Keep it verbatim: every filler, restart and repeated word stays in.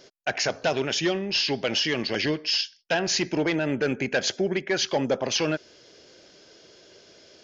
Acceptar donacions, subvencions o ajuts, tant si provenen d'entitats públiques com de persones